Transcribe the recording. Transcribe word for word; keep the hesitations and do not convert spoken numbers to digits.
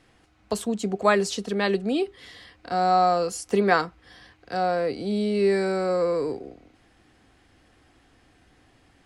по сути, буквально с четырьмя людьми, э, с тремя. Э, и